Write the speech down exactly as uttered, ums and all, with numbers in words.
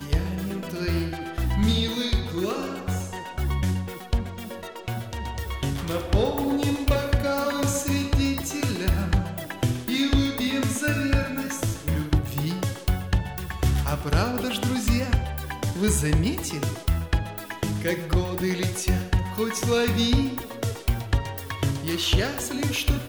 Пьянен твоих милых глаз. Наполним бокалы святителя и выпьем за верность любви. А правда ж, друзья, вы заметили, как годы летят, хоть лови? Я счастлив, что